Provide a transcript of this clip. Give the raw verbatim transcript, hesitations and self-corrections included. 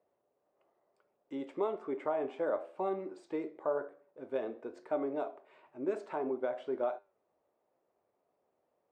Each month we try and share a fun state park event that's coming up, and this time we've actually got